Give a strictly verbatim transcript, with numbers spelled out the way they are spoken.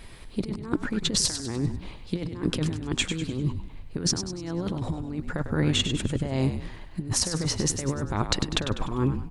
He did not preach a sermon. He did not give them much reading. It was only a little homely preparation for the day and the services they were about to enter upon.